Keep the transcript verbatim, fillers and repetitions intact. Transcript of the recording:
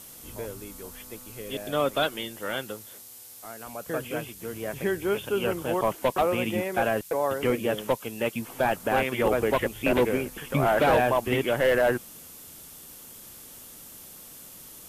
You better leave your stinky head. You ass know what that means, randoms. Alright, I'm about to touch you, you dirty ass. You're just as important out of the game as you are in the game. Dirty ass fucking neck, you fat bastard. Yo, fucking C L O B. You fat ass bitch. Your head ass.